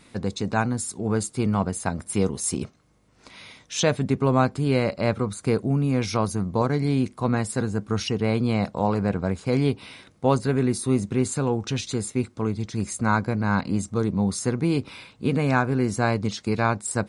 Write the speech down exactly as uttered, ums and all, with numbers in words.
da će danas uvesti nove sankcije Rusiji. Šef diplomatije Evropske unije Josep Borrell i komesar za proširenje Oliver Varhelyi pozdravili su iz Brisela učešće svih političkih snaga na izborima u Srbiji i najavili zajednički rad sa